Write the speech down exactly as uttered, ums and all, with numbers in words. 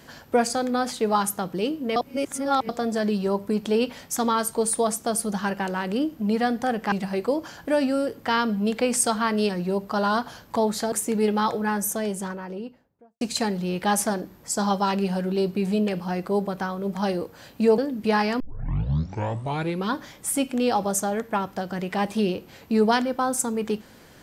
प्रसन्न श्रीवास्तवले नेपाल सेवा पतञ्जलि योगपीठले समाजको स्वस्थ सुधारका लागि निरन्तर गरिरहेको र यो काम निकै सराहनीय योग कला कौशल शिविरमा उनासय जनाले प्रशिक्षण लिएका छन्। सहभागीहरूले विभिन्न भएको बताउनुभयो। योग व्यायाम बारेमा सिक्ने अवसर प्राप्त गरेका थिए। युवा नेपाल समिति